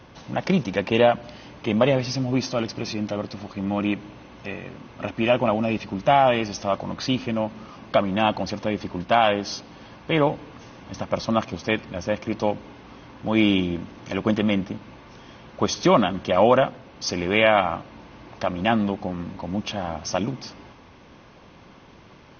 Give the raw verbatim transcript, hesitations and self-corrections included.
una crítica, que era que varias veces hemos visto al expresidente Alberto Fujimori eh, respirar con algunas dificultades, estaba con oxígeno, caminaba con ciertas dificultades, pero estas personas que usted las ha descrito muy elocuentemente cuestionan que ahora se le vea caminando con, con mucha salud.